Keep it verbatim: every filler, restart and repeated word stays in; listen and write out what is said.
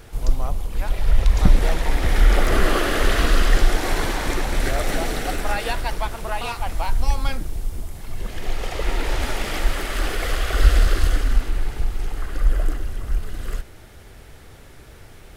Mohon maaf ya. Anda akan merayakan, Pak, akan merayakan, Pak. Momen.